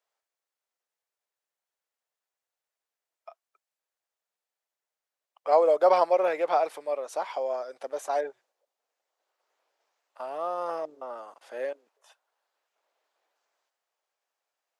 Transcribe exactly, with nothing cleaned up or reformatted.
أو لو جابها مرة هيجيبها ألف مرة، صح؟ هو أنت بس عايز. آه فهمت.